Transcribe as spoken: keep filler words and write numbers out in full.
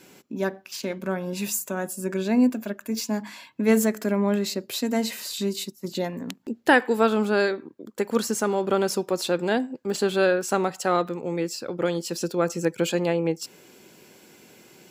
jak się bronić w sytuacji zagrożenia, to praktyczna wiedza, która może się przydać w życiu codziennym. Tak, uważam, że te kursy samoobrony są potrzebne. Myślę, że sama chciałabym umieć obronić się w sytuacji zagrożenia i mieć